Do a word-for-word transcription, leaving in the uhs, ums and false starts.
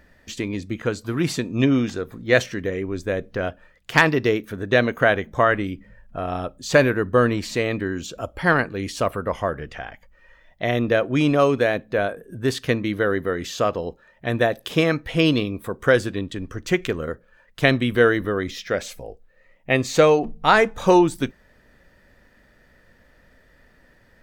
Interesting is because the recent news of yesterday was that uh, candidate for the Democratic Party, uh, Senator Bernie Sanders, apparently suffered a heart attack. And uh, we know that uh, this can be very, very subtle, and that campaigning for president in particular can be very, very stressful. And so I posed the